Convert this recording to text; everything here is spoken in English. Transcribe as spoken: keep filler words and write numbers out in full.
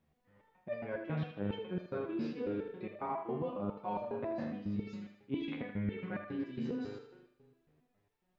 and we are just scratching the surface here. There are over a thousand species. Each carrying different diseases.